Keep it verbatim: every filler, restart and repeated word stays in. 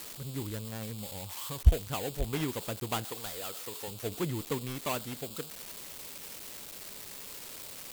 มันอยู่ยังไงหมอผมถามว่าผมไม่อยู่กับปัจจุบันตรงไหนแล้วตรงผมก็อยู่ตรงนี้ตอนนี้ผมก็